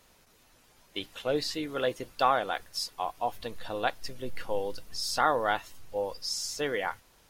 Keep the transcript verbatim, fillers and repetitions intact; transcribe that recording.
The closely related dialects are often collectively called Sauereth or Syriac.